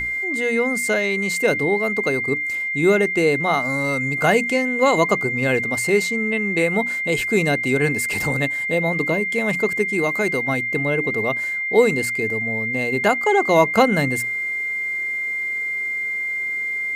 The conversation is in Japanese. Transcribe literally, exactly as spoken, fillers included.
さんじゅうよんさいにしては童顔とかよく言われて、まあ、うん、外見は若く見られると、まあ、精神年齢も低いなって言われるんですけどもね、えー、まあ、ほんと外見は比較的若いとまあ言ってもらえることが多いんですけれどもね、でだからかわかんないんです